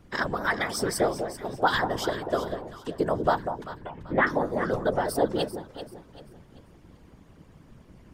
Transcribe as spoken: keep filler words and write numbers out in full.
Ang mga Narciso kung paano siya ito itinumba. Nakukulong na ba sa pit?